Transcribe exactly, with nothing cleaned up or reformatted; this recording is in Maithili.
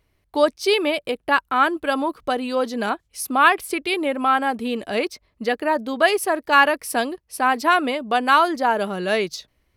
कोच्चिमे एकटा आन प्रमुख परियोजना स्मार्ट सिटी निर्माणाधीन अछि जकरा दुबई सरकारक सङ्ग साझामे बनाओल जा रहल अछि।